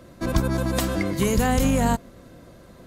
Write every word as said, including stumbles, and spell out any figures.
Llegaría